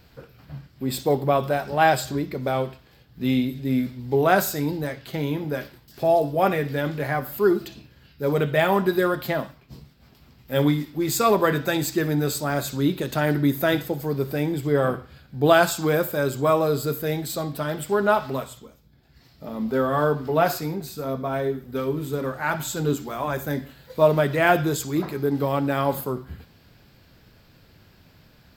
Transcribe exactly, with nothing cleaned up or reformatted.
We spoke about that last week, about the, the blessing that came, that Paul wanted them to have fruit that would abound to their account. And we, we celebrated Thanksgiving this last week, a time to be thankful for the things we are blessed with, as well as the things sometimes we're not blessed with. Um, there are blessings uh, by those that are absent as well. I think, thought of my dad this week, had been gone now for